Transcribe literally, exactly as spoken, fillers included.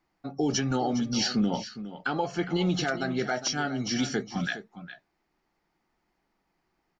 اوج ناامیدیشونو، اما فکر نمی‌کردم یه بچه هم اینجوری فکر کنه.